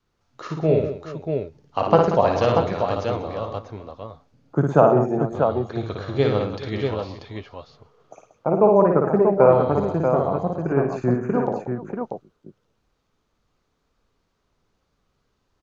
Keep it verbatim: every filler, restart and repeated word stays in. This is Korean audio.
크고 크고 아파트가 아니잖아. 아파트가 아니잖아. 아파트 문화가. 그렇지 아니지. 그렇지 아니지. 그러니까 그게 난 되게 좋았어. 되게 좋았어. 한꺼번에가 크니까 사실상 아파트를 지을 필요가 없고.